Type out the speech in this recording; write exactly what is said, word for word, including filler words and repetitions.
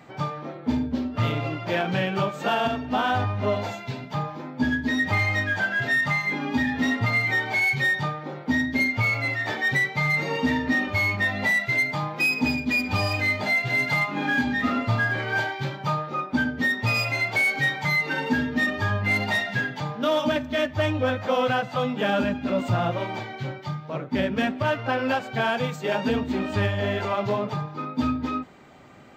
límpiame los zapatos. No ves que tengo el corazón ya destrozado, porque me faltan las caricias de un sincero amor.